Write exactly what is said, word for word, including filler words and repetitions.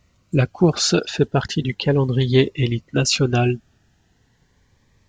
La course fait partie du calendrier élite national.